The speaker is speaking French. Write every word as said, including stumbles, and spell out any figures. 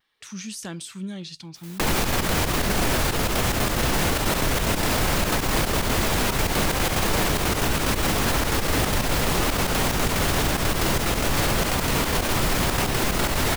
tout juste à me souvenir et que j'étais en train de...